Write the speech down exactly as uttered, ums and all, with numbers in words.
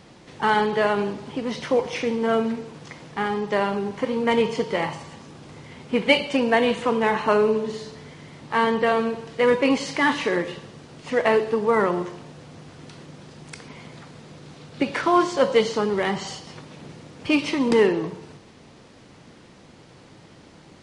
And um, he was torturing them and um, putting many to death, evicting many from their homes, and um, they were being scattered throughout the world. Because of this unrest, Peter knew